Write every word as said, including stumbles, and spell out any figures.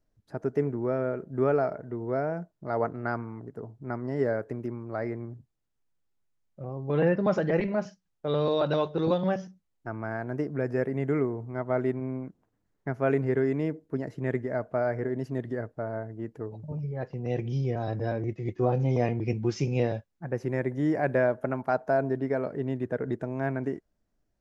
Satu tim dua dua lah dua lawan enam gitu. Enamnya ya tim-tim lain. Oh, boleh itu Mas ajarin Mas. Kalau ada waktu luang Mas. Sama nanti belajar ini dulu, ngafalin ngafalin hero ini punya sinergi apa, hero ini sinergi apa gitu. Oh iya sinergi ya ada gitu-gituannya ya yang bikin pusing ya. Ada sinergi, ada penempatan. Jadi kalau ini ditaruh di tengah nanti